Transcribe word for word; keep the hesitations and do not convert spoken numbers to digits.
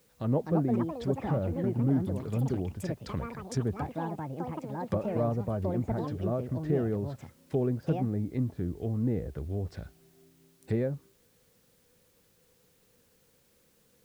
are not believed to occur through the movement of underwater tectonic activity, but rather by the impact of large materials falling suddenly into or near the water. Here,